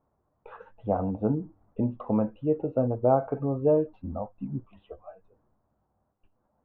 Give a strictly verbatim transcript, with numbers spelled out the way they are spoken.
Christiansen instrumentierte seine Werke nur selten auf die übliche Weise.